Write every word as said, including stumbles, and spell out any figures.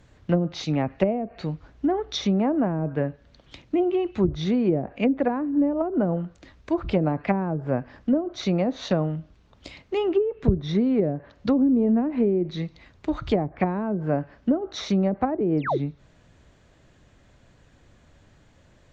Não tinha teto, não tinha nada. Ninguém podia entrar nela não, porque na casa não tinha chão. Ninguém podia dormir na rede, porque a casa não tinha parede.